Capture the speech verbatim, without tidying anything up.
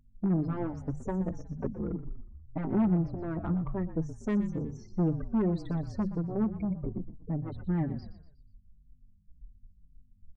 He was always the saddest of the group, and even to my unpracticed senses he appears to have suffered more deeply than his friends.